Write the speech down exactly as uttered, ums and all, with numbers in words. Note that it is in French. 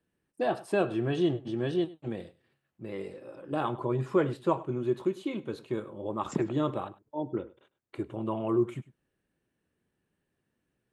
Certes, certes, j'imagine, j'imagine, mais mais heu, là, encore une fois, l'histoire peut nous être utile parce qu'on remarque C'est bien, par exemple, que pendant l'occup